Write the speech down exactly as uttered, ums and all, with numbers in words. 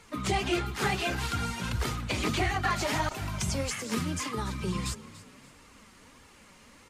Take it, break it, if you care about your health. Seriously, you need to not be yourself.